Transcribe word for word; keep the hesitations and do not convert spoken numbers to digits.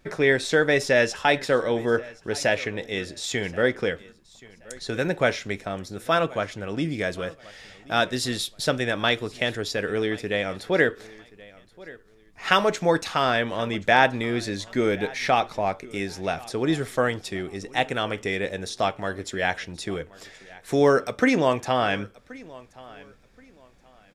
clear. Survey says hikes are over, recession is soon. Very clear. So then the question becomes, and the final question that I'll leave you guys with, uh, this is something that Michael Cantor said earlier today on Twitter. How much more time on the bad news is good shot clock is left? So what he's referring to is economic data and the stock market's reaction to it. For a pretty long time,